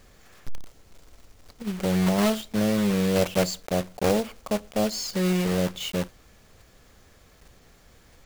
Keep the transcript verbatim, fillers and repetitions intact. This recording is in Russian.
Бумажный мир. Распаковка посылочек.